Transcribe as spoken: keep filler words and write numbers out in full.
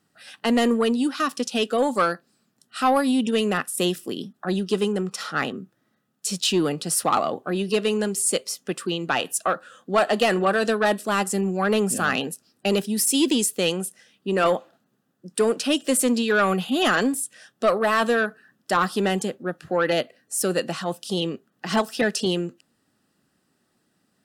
And then when you have to take over, how are you doing that safely? Are you giving them time to chew and to swallow? Are you giving them sips between bites? Or what, again, what are the red flags and warning yeah. signs? And if you see these things, you know, don't take this into your own hands, but rather document it, report it, so that the health team, healthcare team